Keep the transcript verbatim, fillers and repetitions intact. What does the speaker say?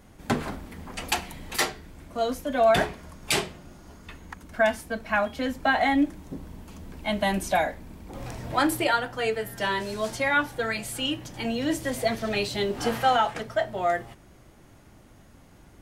Close the door, press the pouches button, and then start. Once the autoclave is done, you will tear off the receipt and use this information to fill out the clipboard.